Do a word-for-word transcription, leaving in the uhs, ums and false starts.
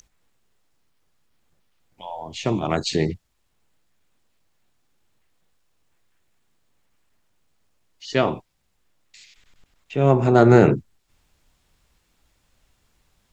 어, 시험 많았지. 시험. 시험 하나는